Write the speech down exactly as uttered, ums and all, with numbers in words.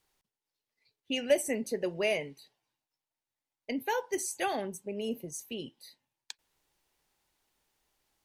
He listened to the wind and felt the stones beneath his feet.